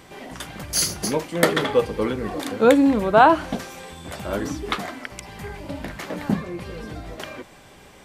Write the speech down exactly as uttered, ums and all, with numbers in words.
윤옥준님보다 더 떨리는 것 같아요. 윤옥준님보다? 알겠습니다.